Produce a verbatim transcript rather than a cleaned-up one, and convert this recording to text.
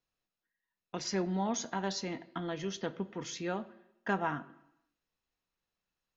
El seu mos ha de ser en la justa proporció que va.